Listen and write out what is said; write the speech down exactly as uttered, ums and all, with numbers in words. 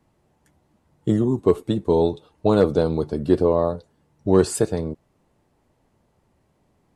A group of people, one of them with a guitar, were sitting